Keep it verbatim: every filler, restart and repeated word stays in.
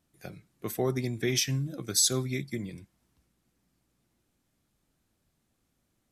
them before the invasion of the Soviet Union.